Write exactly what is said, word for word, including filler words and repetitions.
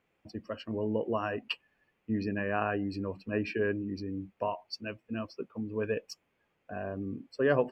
impression will look like using A I, using automation, using bots and everything else that comes with it. Um, so yeah, hopefully